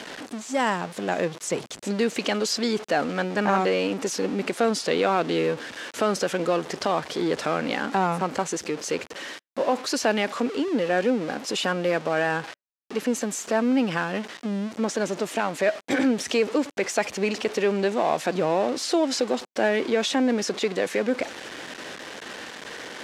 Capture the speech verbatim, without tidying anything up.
jävla utsikt. Du fick ändå sviten, men den ja. hade inte så mycket fönster. Jag hade ju fönster från golv till tak i ett hörn. Ja. Ja. Fantastisk utsikt. Och också så här, när jag kom in i det här rummet så kände jag bara, det finns en stämning här. Mm. Jag måste nästan ta fram, för jag skrev upp exakt vilket rum det var. För att jag sov så gott där. Jag kände mig så trygg där, för jag brukar